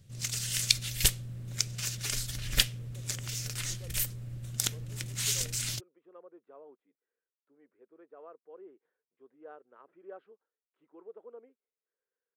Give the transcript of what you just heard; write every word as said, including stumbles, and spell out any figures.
আমাদের যাওয়া উচিত। তুমি ভেতরে যাওয়ার পরে যদি আর না ফিরে আসো কি করব তখন আমি?